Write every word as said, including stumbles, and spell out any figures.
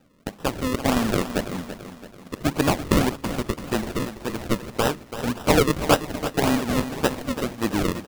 You cannot see the specific benefits for the subscribe and follow the track to find the most technical videos.